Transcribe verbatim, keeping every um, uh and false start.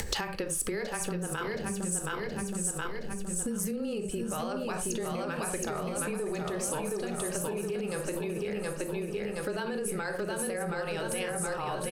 protective spirits protective from the mountains, from the mountains, from the mountains, the Zuni people of Western New Mexico see the winter solstice as the beginning of the new year. Of the new year. For them, it is marked with a ceremonial dance called